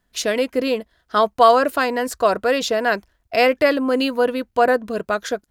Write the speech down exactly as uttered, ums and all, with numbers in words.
क्षणिक रीण हांव पॉवर फायनान्स कॉर्पोरेशन त एअरटेल मनी वरवीं परत भरपाक शकता?